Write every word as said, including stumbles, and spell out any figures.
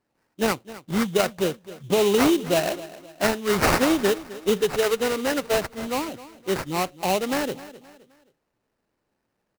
Now, you've got to believe that and receive it if it's ever going to manifest in life. It's not automatic.